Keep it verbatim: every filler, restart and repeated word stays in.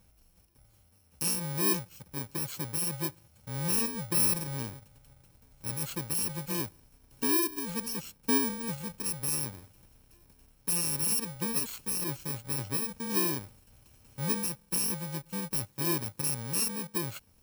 Também porque a cidade não dorme. É uma cidade de turnos e mais turnos de trabalho. Parar duas caixas da Jean Pierre numa tarde de quinta-feira para manutenção